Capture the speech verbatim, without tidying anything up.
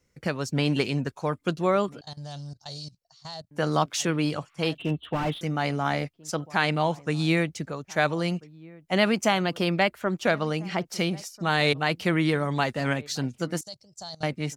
I was mainly in the corporate world, and then I had the luxury of taking twice in my life some time off a year to go traveling. And every time I came back from traveling, I changed my, my career or my direction. So the second time I did